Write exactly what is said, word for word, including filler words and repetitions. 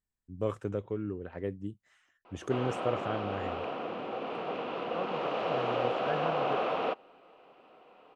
الضغط ده كله والحاجات دي مش كل الناس تعرف تتعامل معاها يعني. اه طبعا، يعني مش اي حد.